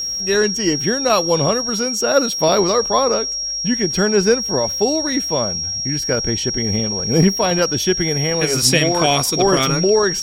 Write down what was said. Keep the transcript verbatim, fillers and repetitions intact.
Guarantee if you're not one hundred percent satisfied with our product, you can turn this in for a full refund. You just got to pay shipping and handling. And then you find out the shipping and handling it's is the same more, cost of the or product. It's more